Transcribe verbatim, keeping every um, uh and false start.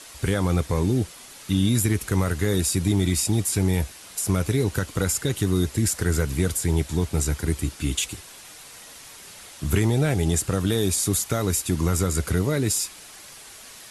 прямо на полу и, изредка моргая седыми ресницами, смотрел, как проскакивают искры за дверцей неплотно закрытой печки. Временами, не справляясь с усталостью, глаза закрывались,